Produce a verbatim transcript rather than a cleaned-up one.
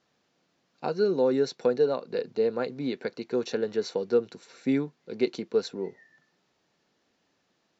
other lawyers pointed out that there might be practical challenges for them to fill A gatekeeper's role